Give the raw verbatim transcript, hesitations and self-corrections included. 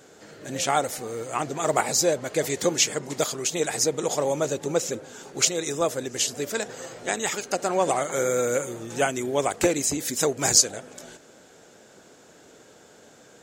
مانيش عارف، عندهم أربع أحزاب ما كافيتهمش، يحبوا يدخلوا شنو الأحزاب الأخرى وماذا تمثل وشنو الإضافة اللي باش تضيف لها. يعني حقيقة وضع يعني وضع كارثي في ثوب مهزلة.